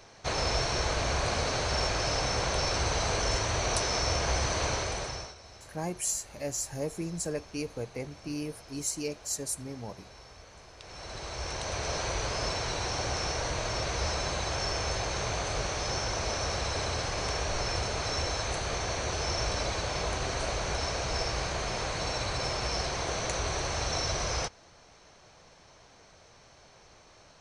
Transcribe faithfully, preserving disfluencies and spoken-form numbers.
Describes as having selective, retentive, easy access memory.